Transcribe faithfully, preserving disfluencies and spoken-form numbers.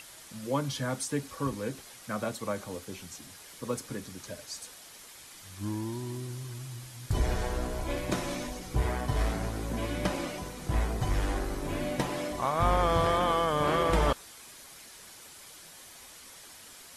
One chapstick per lip. Now that's what I call efficiency. But let's put it to the test. Ah.